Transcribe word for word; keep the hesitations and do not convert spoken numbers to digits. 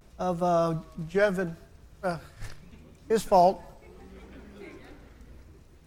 of uh, Jevin, uh, his fault.